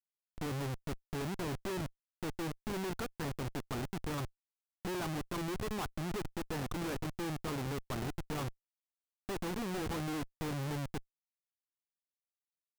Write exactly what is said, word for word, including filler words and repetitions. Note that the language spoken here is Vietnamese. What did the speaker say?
Thì mình thực hiện đầu tiên từ từ khi nâng cấp về tổng cục quản lý thị trường. Đây là một trong những bước ngoặt ứng dụng của công nghệ thông tin cho lĩnh vực quản lý thị trường. Hệ thống nhiều hội nghị